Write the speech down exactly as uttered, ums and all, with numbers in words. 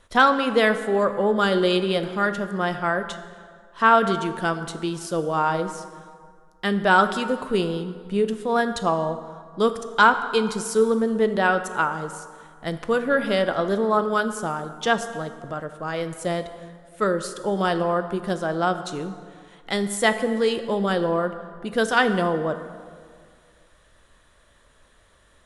Tell me therefore, O my lady and heart of my heart, how did you come to be so wise? And Balki the queen, beautiful and tall, looked up into Suleiman bin Daud's eyes, and put her head a little on one side, just like the butterfly, and said, First, O my lord, because I loved you, and secondly, O my lord, because I know what